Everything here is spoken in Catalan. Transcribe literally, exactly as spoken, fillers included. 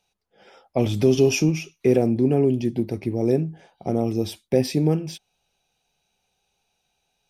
Els dos ossos eren d'una longitud equivalent en els espècimens.